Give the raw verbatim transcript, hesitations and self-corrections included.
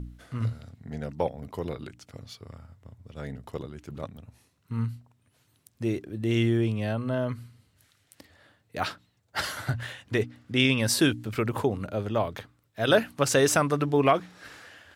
Mm. Mina barn kollar lite på, så jag var där inne och kollar lite ibland med dem. Mm. Det, det är ju ingen... Ja, det, det är ju ingen superproduktion överlag. Eller? Vad säger sändande bolag?